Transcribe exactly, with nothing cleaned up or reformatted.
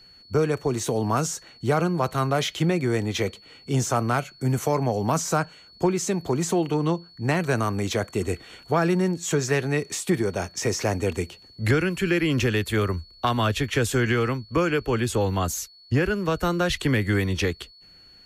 Böyle polis olmaz, yarın vatandaş kime güvenecek? İnsanlar üniforma olmazsa polisin polis olduğunu nereden anlayacak dedi. Valinin sözlerini stüdyoda seslendirdik. Görüntüleri inceletiyorum ama açıkça söylüyorum, böyle polis olmaz. Yarın vatandaş kime güvenecek?